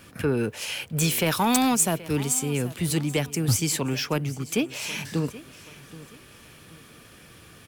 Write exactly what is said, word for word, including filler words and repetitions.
peu différent, ça peut laisser plus de liberté aussi sur le choix du goûter. Donc